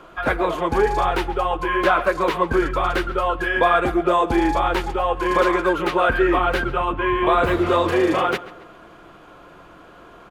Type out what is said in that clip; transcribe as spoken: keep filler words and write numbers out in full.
Так должно быть, барыгу дал ты. Да, так должно быть, барыгу дал ты. Барыгу дал ты, барыгу дал ты. Барыга должен платить, барыгу дал ты. Барыгу дал ты.